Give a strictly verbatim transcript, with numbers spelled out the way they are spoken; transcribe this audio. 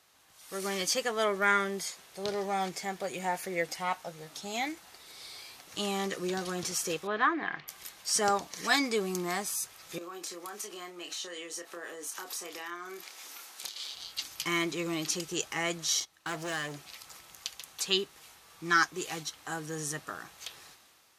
we're going to take a little round, the little round template you have for your top of your can, and we are going to staple it on there. So when doing this, you're going to once again make sure that your zipper is upside down, and you're going to take the edge of the tape, not the edge of the zipper.